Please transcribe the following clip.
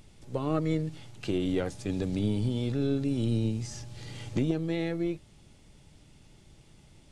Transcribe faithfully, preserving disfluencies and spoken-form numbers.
Bombing chaos in the Middle East. The American